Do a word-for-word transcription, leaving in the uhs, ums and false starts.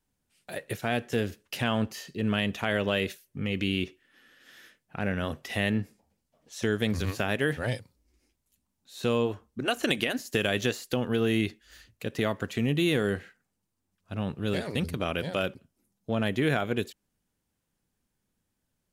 if I had to count in my entire life, maybe, I don't know, ten servings mm-hmm. of cider. Right. So, but nothing against it. I just don't really get the opportunity, or I don't really yeah, think about it. Yeah. But when I do have it, it's